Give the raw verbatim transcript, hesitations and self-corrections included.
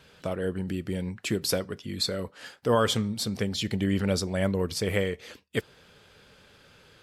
without Airbnb being too upset with you. So there are some some things you can do even as a landlord to say, hey, if